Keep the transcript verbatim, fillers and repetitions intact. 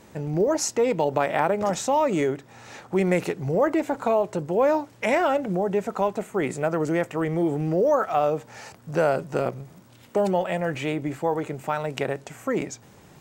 and more stable by adding our solute, we make it more difficult to boil and more difficult to freeze. In other words, we have to remove more of the, the thermal energy before we can finally get it to freeze.